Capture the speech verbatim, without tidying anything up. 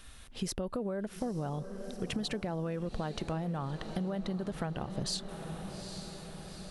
He spoke a word of farewell, which Mister Galloway replied to by a nod, and went into the front office.